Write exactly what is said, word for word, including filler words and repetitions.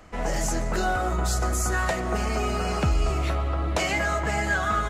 There's a ghost inside me.